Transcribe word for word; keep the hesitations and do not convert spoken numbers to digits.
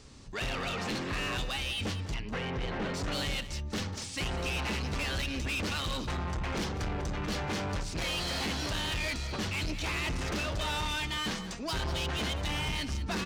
Railroads and highways and rivers split, sinking and killing people. Snails and birds and cats were warned us one week in advance by